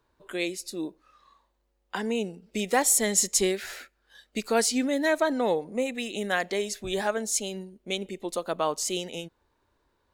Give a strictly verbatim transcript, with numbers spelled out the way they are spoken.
Grace to, I mean, be that sensitive because you may never know. Maybe in our days we haven't seen many people talk about seeing angels.